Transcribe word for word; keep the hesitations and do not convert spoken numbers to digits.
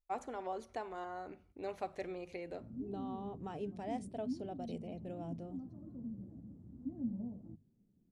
provato una volta, ma non fa per me, credo. No, ma in palestra o sulla parete hai provato?